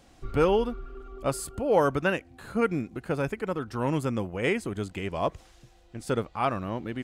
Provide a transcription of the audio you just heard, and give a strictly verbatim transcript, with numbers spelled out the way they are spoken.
build a spore, but then it couldn't because I think another drone was in the way, so it just gave up. Instead of, I don't know, maybe